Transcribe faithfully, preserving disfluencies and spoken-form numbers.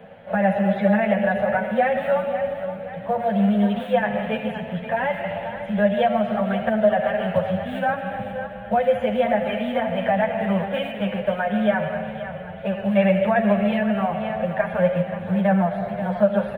para solucionar el atraso cambiario, cómo disminuiría el déficit fiscal si lo haríamos aumentando la carga impositiva, cuáles serían las medidas de carácter urgente que tomaría un eventual gobierno en caso de que estuviéramos nosotros